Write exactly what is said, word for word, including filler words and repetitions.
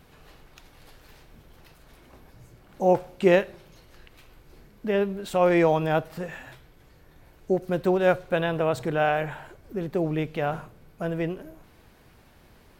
Och eh, det sa ju Johnny att O P-metod är öppen, ändå vad skulle är. Det är lite olika. Men vi,